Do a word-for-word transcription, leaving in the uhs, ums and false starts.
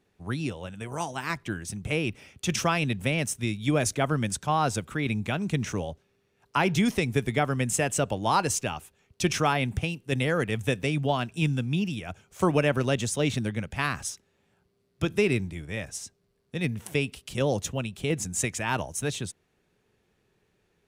real, and they were all actors and paid to try and advance the U S government's cause of creating gun control. I do think that the government sets up a lot of stuff to try and paint the narrative that they want in the media for whatever legislation they're going to pass. But they didn't do this. They didn't fake kill twenty kids and six adults. That's just